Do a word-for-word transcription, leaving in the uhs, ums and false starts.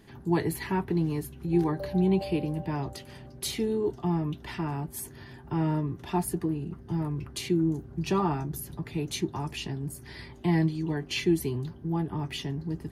what is happening is you are communicating about two um, paths, um, possibly um, two jobs, okay, two options, and you are choosing one option with the